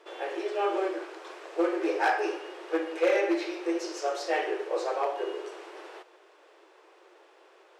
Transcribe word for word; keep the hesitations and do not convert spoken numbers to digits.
And he is not going to, going to be happy with care which he thinks is substandard or suboptimal.